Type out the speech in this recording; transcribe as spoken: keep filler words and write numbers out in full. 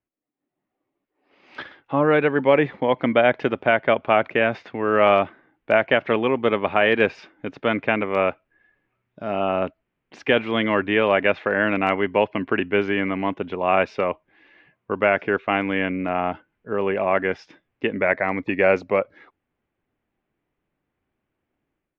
All right, everybody, welcome back to the Pack Out Podcast. We're uh, back after a little bit of a hiatus. It's been kind of a uh, scheduling ordeal, I guess, for Aaron and I. We've both been pretty busy in the month of July, so we're back here finally in uh, early August, getting back on with you guys. But